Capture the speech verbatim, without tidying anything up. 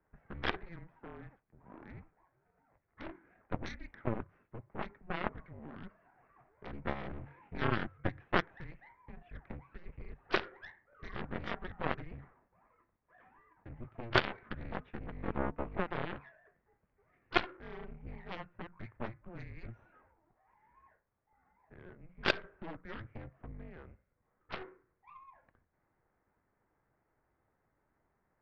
medium-sized boy. The baby coats look like Labradors. And then here's Big Sexy. As you can see, he's serving everybody. And he came out pretty much in the middle of the litter. And he has a big white blaze. And he's a very handsome man.